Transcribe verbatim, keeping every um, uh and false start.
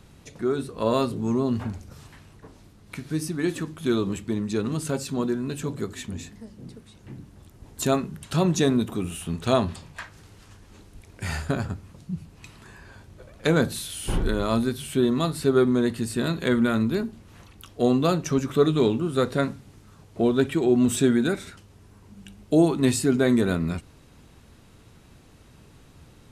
Göz, ağız, burun. Küpesi bile çok güzel olmuş benim canıma. Saç modelinde çok yakışmış. Çok şey. Tam, tam cennet kuzusun, tam. Evet, e, Hazreti Süleyman sebep melekesiyle evlendi. Ondan çocukları da oldu. Zaten oradaki o Museviler o nesilden gelenler.